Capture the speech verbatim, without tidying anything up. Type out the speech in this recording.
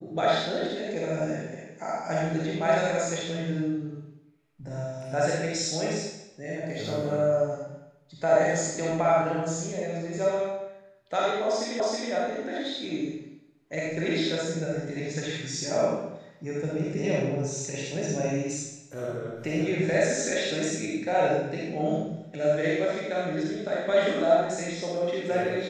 bastante, né? Que ela ajuda demais aquelas questões do, da, das repetições, né? A questão da, de tarefas que tem um padrão assim, aí, às vezes ela tá ali para auxiliar, auxiliar. Tem muita gente que é crítica assim, da inteligência artificial, e eu também tenho algumas questões, mas uhum. tem diversas questões que, cara, não tem como. Ela veio para ficar mesmo e tá aí para ajudar, né? Se a gente souber utilizar a inteligência